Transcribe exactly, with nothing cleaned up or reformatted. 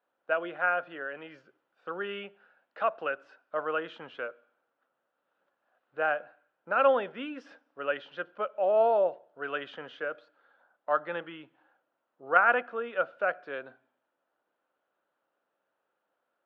that we have here in these three couplets of relationship. That not only these relationships, but all relationships are going to be radically affected